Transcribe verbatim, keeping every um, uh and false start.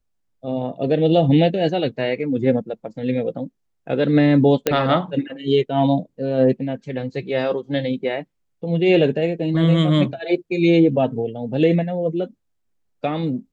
अ, अगर मतलब हमें तो ऐसा लगता है कि मुझे मतलब पर्सनली मैं बताऊं, अगर मैं बॉस से हाँ कह रहा हूँ हाँ। सर मैंने ये काम अ, इतना अच्छे ढंग से किया है और उसने नहीं किया है, तो मुझे ये लगता है कि कहीं ना हम्म कहीं मैं हम्म अपनी हम्म। तारीफ के लिए ये बात बोल रहा हूँ, भले ही मैंने वो मतलब काम